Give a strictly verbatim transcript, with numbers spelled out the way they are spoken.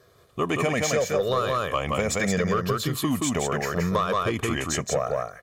They're becoming shelf-reliant by investing in emergency food storage from My Patriot Supply.